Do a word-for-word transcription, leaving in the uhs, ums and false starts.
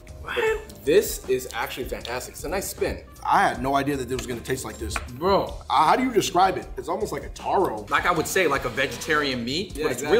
What? This is actually fantastic. It's a nice spin. I had no idea that it was gonna taste like this. Bro. Uh, how do you describe it? It's almost like a taro. Like I would say, like a vegetarian meat, yeah, but it's exactly.